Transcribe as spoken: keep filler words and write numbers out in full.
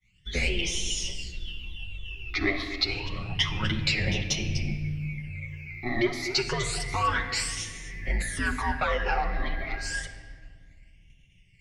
Space. Drifting toward eternity. Mystical sparks encircled by loneliness.